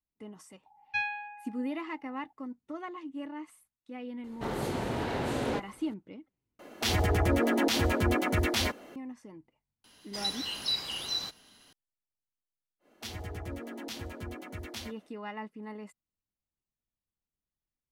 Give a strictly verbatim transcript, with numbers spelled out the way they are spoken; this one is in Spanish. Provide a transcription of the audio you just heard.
de no sé. Si pudieras acabar con todas las guerras que hay en el mundo para siempre, inocente, ¿lo harías? Y es que igual al final es